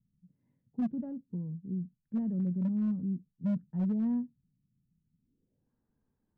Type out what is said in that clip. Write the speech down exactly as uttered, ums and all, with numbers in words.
cultural, po, y claro, lo que no, allá